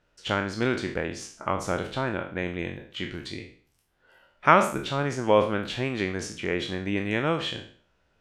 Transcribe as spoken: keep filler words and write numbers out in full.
China's military base outside of China, namely in Djibouti. How is the Chinese involvement changing the situation in the Indian Ocean?